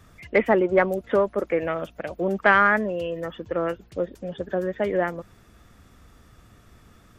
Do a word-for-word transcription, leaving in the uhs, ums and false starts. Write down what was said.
les alivia mucho porque nos preguntan y nosotros, pues nosotras les ayudamos.